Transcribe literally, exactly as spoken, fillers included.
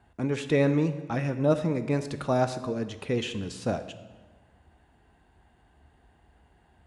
Understand me, I have nothing against a classical education as such.